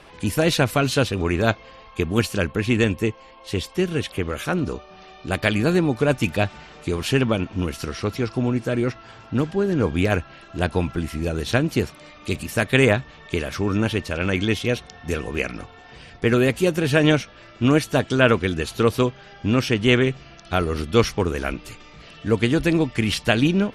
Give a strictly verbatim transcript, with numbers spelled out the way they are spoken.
Quizá esa falsa seguridad que muestra el presidente se esté resquebrajando. La calidad democrática que observan nuestros socios comunitarios no pueden obviar la complicidad de Sánchez, que quizá crea que las urnas echarán a Iglesias del gobierno. Pero de aquí a tres años no está claro que el destrozo no se lleve a los dos por delante. Lo que yo tengo cristalino